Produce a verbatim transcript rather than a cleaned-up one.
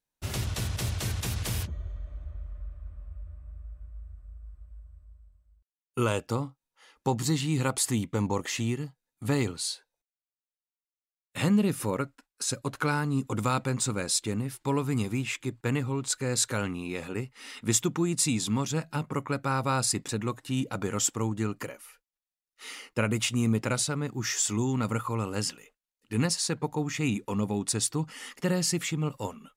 Léto, pobřeží hrabství Pembrokeshire, Wales. Henry Ford se odklání od vápencové stěny v polovině výšky Pennyholdské skalní jehly, vystupující z moře, a proklepává si předloktí, aby rozproudil krev. Tradičními trasami už slů na vrchole lezli. Dnes se pokoušejí o novou cestu, které si všiml on.